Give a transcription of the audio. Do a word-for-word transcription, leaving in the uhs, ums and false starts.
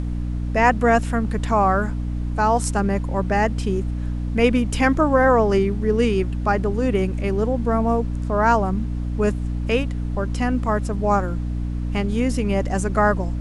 Bad breath from catarrh, foul stomach, or bad teeth may be temporarily relieved by diluting a little bromochloralum with eight or ten parts of water and using it as a gargle.